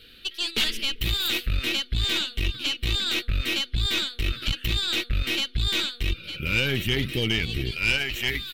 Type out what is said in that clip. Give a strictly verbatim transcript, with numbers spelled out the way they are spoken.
que nós rebala, rebala, rebala, rebala, rebala, rebala. É jeito lindo, é jeito.